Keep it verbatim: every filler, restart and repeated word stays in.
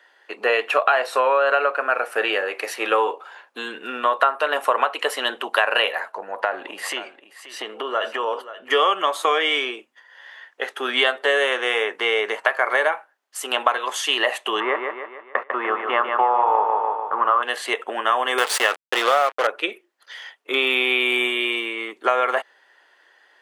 De hecho, a eso era lo que me refería, de que si lo, no tanto en la informática, sino en tu carrera como tal. Y sí, y sí sin duda, yo, yo no soy estudiante de, de, de, de esta carrera, sin embargo sí la estudié. Estudié un tiempo en una universidad, una universidad privada por aquí, y la verdad es